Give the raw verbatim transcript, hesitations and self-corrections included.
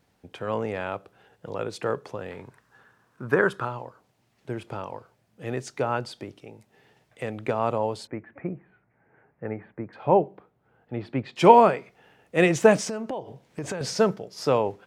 and turn on the app and let it start playing, there's power. There's power. And it's God speaking. And God always speaks peace. And He speaks hope. And He speaks joy. And it's that simple. It's that simple. So